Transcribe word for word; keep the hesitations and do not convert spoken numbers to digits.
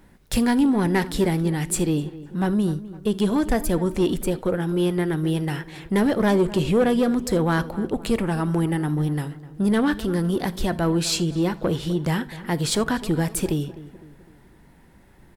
Kĩng'ang'i mwana akĩra nyina atĩrĩ, mami, ingĩhota atĩa gũthiĩ itekũrora mĩena na mĩena, nawe ũrathiĩ ũkĩhiũragia mũtwe waku ũkĩroraga mwena na mwena. Nyina wa Kĩng'ang'i akĩamba gwĩciria kwa ihinda, agĩcoka akiuga atĩrĩ,